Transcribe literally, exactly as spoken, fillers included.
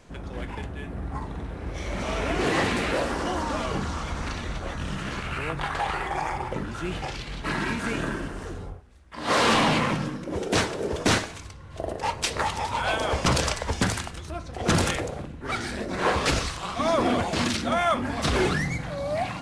Collected, dude. Easy. Easy. Oh! Oh!